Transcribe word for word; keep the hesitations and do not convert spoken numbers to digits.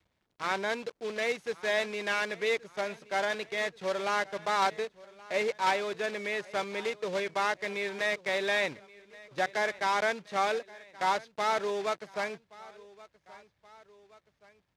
आनंद उन्नैस सय निनानबेक संस्करणकेँ छोड़लाक बाद एहि आयोजनमे सम्मिलित होयबाक निर्णय कयलनि, जकर कारण छल कास्पारोवक सङ्ग